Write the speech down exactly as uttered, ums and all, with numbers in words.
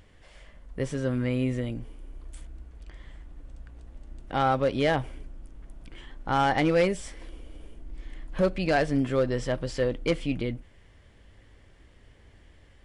This is amazing. Uh, but yeah. Uh, anyways, hope you guys enjoyed this episode. If you did,